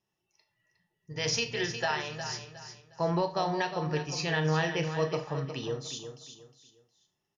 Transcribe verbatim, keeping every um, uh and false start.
The Seattle Times convoca una competición anual de fotos con píos.